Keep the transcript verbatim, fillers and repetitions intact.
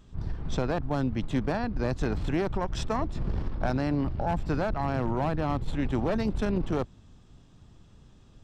So that won't be too bad. That's a three o'clock start, and then after that I ride out through to Wellington to a